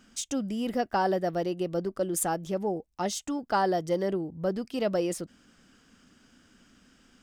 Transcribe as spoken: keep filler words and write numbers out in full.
ಎಷ್ಟು ದೀರ್ಘಕಾಲದವರೆಗೆ ಬದುಕಲು ಸಾಧ್ಯವೋ ಅಷ್ಟೂ ಕಾಲ ಜನರು ಬದುಕಿರಬಯಸುತ್ತಾರೆ.